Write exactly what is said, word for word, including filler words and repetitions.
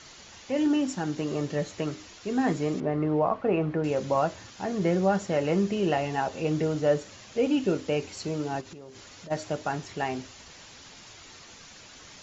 Tell me something interesting. Imagine when you walked into a bar and there was a lengthy line of individuals ready to take swing at you. That's the punchline.